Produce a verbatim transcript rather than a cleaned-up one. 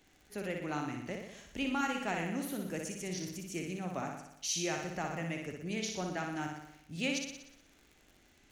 regulamente, primarii care nu sunt găsiți în justiție vinovați și atâta vreme cât nu ești condamnat, ești